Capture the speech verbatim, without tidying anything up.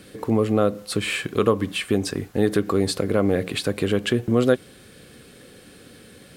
Można coś robić więcej, nie tylko Instagramy, jakieś takie rzeczy. Można